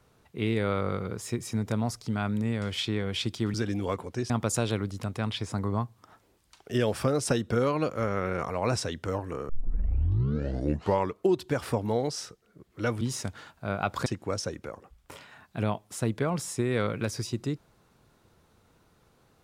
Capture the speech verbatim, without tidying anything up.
Et euh, c'est, c'est notamment ce qui m'a amené chez, chez Keolis. Vous allez nous raconter. C'est un passage à l'audit interne chez Saint-Gobain. Et enfin, SciPearl. Euh, alors là, SciPearl, euh, on parle haute performance. Là, vous... euh, après... C'est quoi SciPearl ? Alors, SciPearl, c'est euh, la société